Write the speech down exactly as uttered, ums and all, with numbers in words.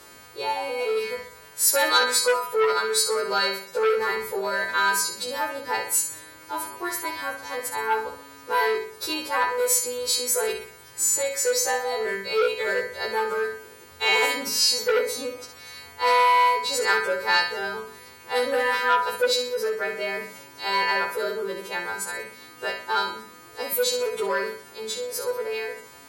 Yay! Swim underscore four underscore life three nine four asked, do you have any pets? Of course I have pets. I have my kitty cat Misty. She's like six or seven or eight or a number, and she's very cute. And she's an outdoor cat though. And then I have a fishing who's like right there, and I don't feel like moving the camera, I'm sorry. But um, I'm fishing with Dory, and she's over there.